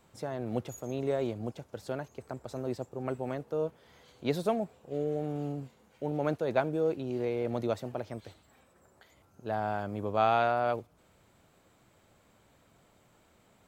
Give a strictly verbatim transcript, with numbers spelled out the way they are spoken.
En muchas familias y en muchas personas que están pasando quizás por un mal momento, y eso somos, un, un momento de cambio y de motivación para la gente. La, mi papá